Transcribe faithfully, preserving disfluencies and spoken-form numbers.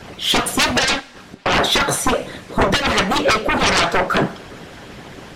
shaksiyadda shaksi hurdada haddii ay ku yaraato kale